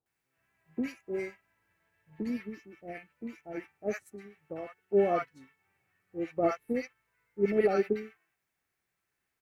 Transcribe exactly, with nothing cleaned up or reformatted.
D A D V E N T I S C dot org। एक बार फिर email I D